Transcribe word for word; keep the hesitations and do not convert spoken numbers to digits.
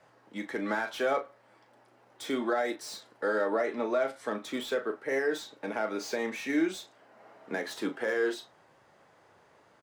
you can match up two rights, or a right and a left from two separate pairs and have the same shoes, next two pairs.